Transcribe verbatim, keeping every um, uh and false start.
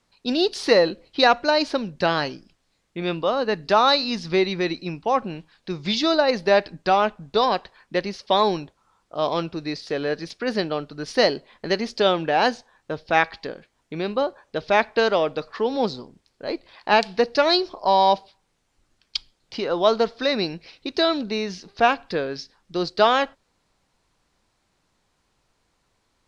In each cell, he applies some dye. Remember that dye is very very important to visualize that dark dot that is found uh, onto this cell, that is present onto the cell, and that is termed as the factor. Remember, the factor or the chromosome, right? At the time of Walter Fleming, he termed these factors, those dark